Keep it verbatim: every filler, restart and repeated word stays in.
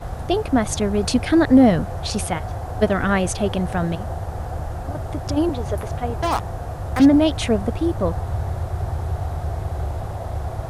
"Think, Master Ridge, you cannot know," she said, with her eyes taken from me, "what the dangers of this place are, and the nature of the people."